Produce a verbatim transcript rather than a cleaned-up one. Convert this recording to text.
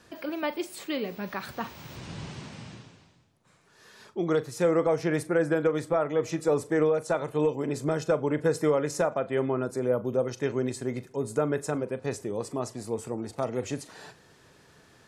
კლიმატის ცვლილება გახდა. უნგრეთის ევროკავშირის პრეზიდენტობის პარკლებში წელს პირველად საქართველოს ღვინის მასშტაბური ფესტივალის საპატიო მონაწილეა ბუდაპეშტი ღვინის რიგით ოცდამეცამეტე ფესტივალს მასპინძლოს, რომლის პარკლებშიც